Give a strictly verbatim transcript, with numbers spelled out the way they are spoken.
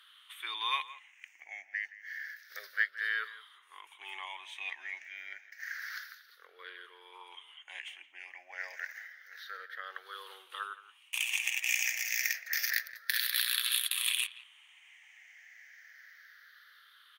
Fill up. Won't be no big deal. I'll clean all this up real good. That way it'll actually be able to weld it instead of trying to weld on dirt.